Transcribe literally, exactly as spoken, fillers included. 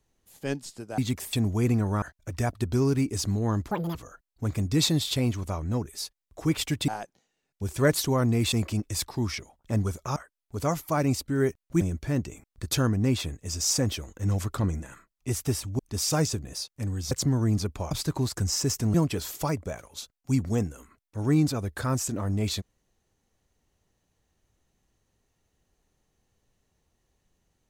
fence to that. Strategic waiting around. Adaptability is more important than ever. When conditions change without notice, quick strategic with threats to our nation thinking is crucial. And with our with our fighting spirit, we impending determination is essential in overcoming them. It's this w- decisiveness and resilience Marines apart. Obstacles consistently. We don't just fight battles; we win them. Marines are the constant our nation.